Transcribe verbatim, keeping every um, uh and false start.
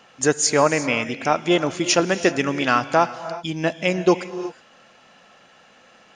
L'organizzazione medica viene ufficialmente denominata in endocrinologia.